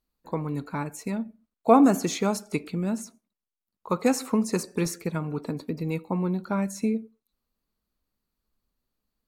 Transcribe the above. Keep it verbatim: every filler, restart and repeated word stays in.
komunikacija, ko mes iš jos tikimės, kokias funkcijas priskiriam būtent vidinei komunikacijai.